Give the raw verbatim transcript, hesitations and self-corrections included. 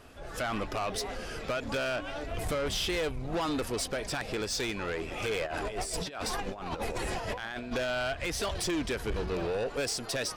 found the pubs, but uh, for sheer wonderful, spectacular scenery here, it's just wonderful. And uh, it's not too difficult to walk. There's some test